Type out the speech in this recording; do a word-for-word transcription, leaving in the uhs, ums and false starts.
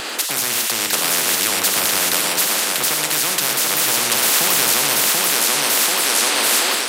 Gesundheitsreform noch vor der Sommer, vor der Sommer, vor der Sommer, vor der